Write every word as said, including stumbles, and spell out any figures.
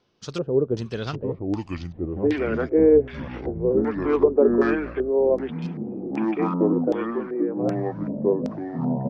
Nosotros seguro que es interesante. ¿eh? Seguro que es interesante. Sí, la verdad que como hemos podido contar con él, tengo amistad con él y demás.